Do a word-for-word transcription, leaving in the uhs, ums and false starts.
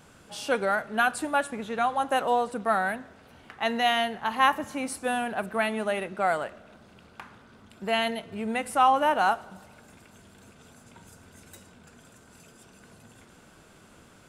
Sugar, not too much because you don't want that oil to burn. And then a half a teaspoon of granulated garlic. Then you mix all of that up.